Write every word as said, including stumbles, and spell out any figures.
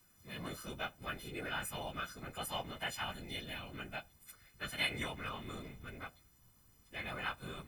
มันคือแบบวันที่มีเวลาซ้อมอะคือมันก็ซ้อมตั้งแต่เช้าถึงเย็นแล้วมันแบบนักแสดงยอมแล้วมึงมันแบบอยากได้เวลาเพิ่ม